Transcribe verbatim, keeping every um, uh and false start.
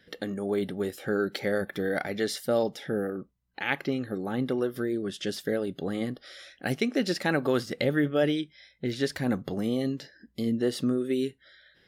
annoyed with her character. I just felt her acting, her line delivery was just fairly bland. And I think that just kind of goes to everybody. It's just kind of bland in this movie.